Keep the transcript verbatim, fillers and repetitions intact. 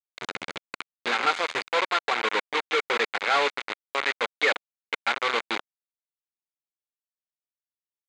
La masa se forma cuando los núcleos sobrecargados se fusionan los hierros, dejándolos libres.